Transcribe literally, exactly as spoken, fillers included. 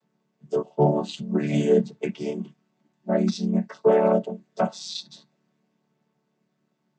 The horse reared again, raising a cloud of dust.